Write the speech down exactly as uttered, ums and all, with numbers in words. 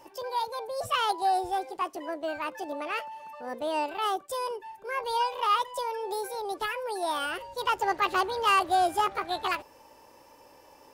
Racun kayaknya bisa ya guys. Kita coba mobil racun di mana? Mobil racun, mobil racun di sini kamu ya. Kita coba padamin ya guys ya pakai kelak.